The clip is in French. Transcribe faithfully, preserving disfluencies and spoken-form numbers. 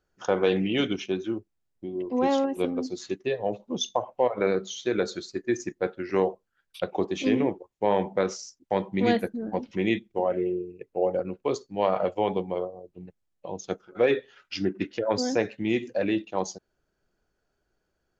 travaillent mieux de chez eux que, que Ouais, sur ouais, c'est la vrai. société. En plus, parfois, la, tu sais, la société, c'est pas toujours à côté chez Mhm. nous. Parfois, on passe trente Ouais, minutes à c'est vrai. quarante minutes pour aller, pour aller à nos postes. Moi, avant, dans ma, dans mon ancien travail, je mettais Ouais. quarante-cinq minutes aller, quarante-cinq.